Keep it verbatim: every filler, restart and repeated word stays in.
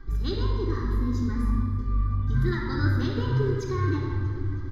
静電気が発生します。実はこの静電気の力で